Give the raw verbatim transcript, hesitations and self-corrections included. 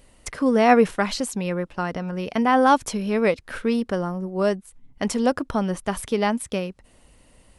"Cool air refreshes me," replied Emily, "and I love to hear it creep along the woods, and to look upon this dusky landscape."